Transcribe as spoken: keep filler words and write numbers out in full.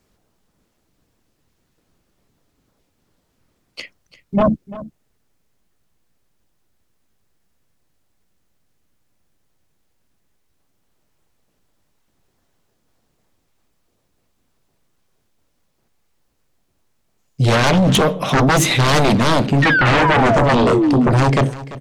यार जो हॉबीज है नहीं ना, क्योंकि पढ़ाई कर रहे थे पहले तो पढ़ाई कर